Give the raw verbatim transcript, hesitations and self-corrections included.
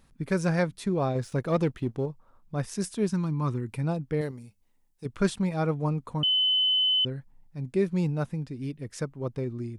Because I have two eyes, like other people, my sisters and my mother cannot bear me. They push me out of one corner and give me nothing to eat except what they leave.